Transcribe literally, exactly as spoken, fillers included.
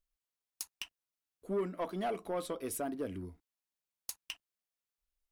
Kuon ok nyal koso e sand jaluo.